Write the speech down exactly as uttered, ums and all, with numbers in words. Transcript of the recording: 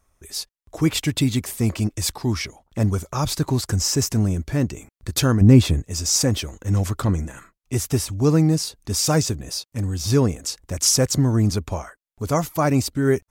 Quick strategic thinking is crucial, and with obstacles consistently impending, determination is essential in overcoming them. It's this willingness, decisiveness, and resilience that sets Marines apart. With our fighting spirit,